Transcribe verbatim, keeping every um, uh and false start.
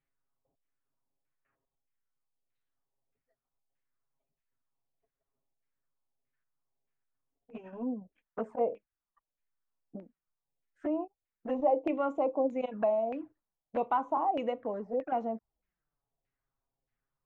Sim. Você, sim, do jeito que você cozinha bem, vou passar aí depois, viu, pra gente.